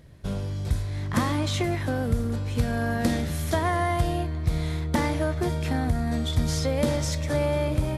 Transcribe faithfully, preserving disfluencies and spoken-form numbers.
I sure hope you're fine. I hope the conscience is clear.